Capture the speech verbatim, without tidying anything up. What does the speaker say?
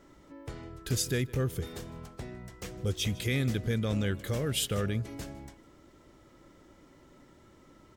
to stay perfect. But you can depend on their cars starting.